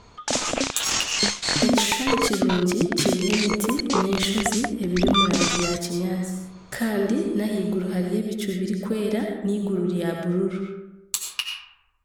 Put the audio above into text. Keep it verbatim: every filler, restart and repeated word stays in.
Ekishushani kirungi kiriho emiti n'enshozi ebiri omu rangi ya kinyaatsi kandi n'ahaiguru hariyo ebicu birikwera n'eiguru rya bururu.